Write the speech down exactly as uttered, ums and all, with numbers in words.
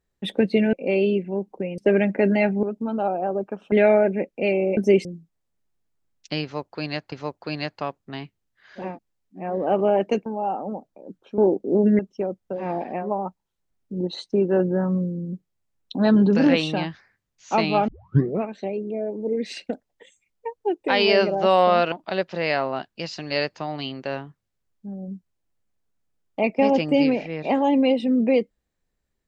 Mas continuo, é Evil Queen. A Branca de Neve, vou-te mandar ela que a melhor é. Desiste. A Evil Queen é, Evil Queen é top, né? É. Ela, ela até tem lá um, tipo, o Meteota, ela vestida de hum, mesmo de De bruxa. rainha. Ah, Sim. vá, a rainha bruxa. Ela tem Ai, uma graça. adoro. Olha para ela. Esta mulher é tão linda. Hum. É que Ai, ela tenho de tem, ir me- ver. ela é mesmo beta.